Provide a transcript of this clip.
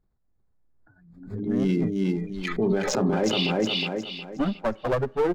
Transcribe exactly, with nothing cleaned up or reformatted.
E a gente conversa mais, mais, mais. Pode falar depois.